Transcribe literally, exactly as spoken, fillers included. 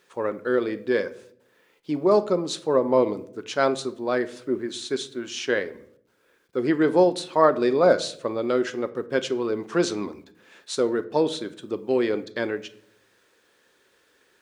for an early death. He welcomes for a moment the chance of life through his sister's shame, though he revolts hardly less from the notion of perpetual imprisonment, so repulsive to the buoyant energy.